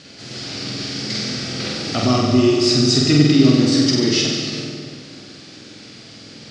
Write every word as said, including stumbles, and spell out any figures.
about the sensitivity of the situation.